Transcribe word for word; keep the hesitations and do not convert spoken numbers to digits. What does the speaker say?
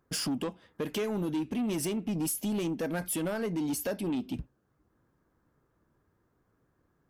conosciuto perché è uno dei primi esempi di stile internazionale degli Stati Uniti.